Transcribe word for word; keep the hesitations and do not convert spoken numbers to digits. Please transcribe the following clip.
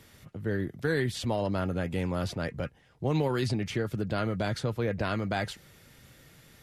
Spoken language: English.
a very, very small amount of that game last night. But one more reason to cheer for the Diamondbacks. Hopefully a Diamondbacks